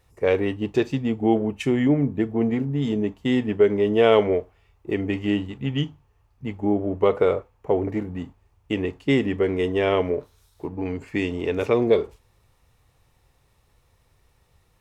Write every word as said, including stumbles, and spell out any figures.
kareji tati ɗi goobu coyum degondirɗi ina keedi bange ñaamo e mbegeji ɗiɗi ɗi goobu baka pawdirɗi ina keedi bange ñaamo ko ɗum feeñi e natal ngal.